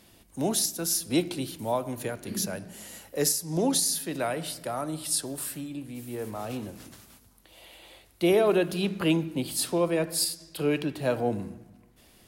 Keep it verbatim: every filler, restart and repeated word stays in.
Muss das wirklich morgen fertig sein? Es muss vielleicht gar nicht so viel, wie wir meinen. Der oder die bringt nichts vorwärts, trödelt herum.